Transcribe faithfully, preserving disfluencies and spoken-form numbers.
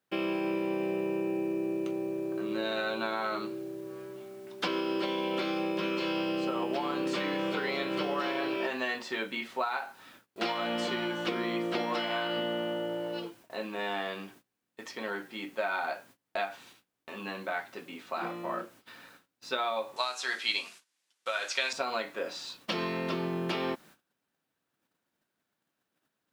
And then, um, so one, two, three, and four, and, and then to a B flat. One, two, three, four, and, and then it's going to repeat that F and then back to B flat part. So lots of repeating, but it's going to sound like this.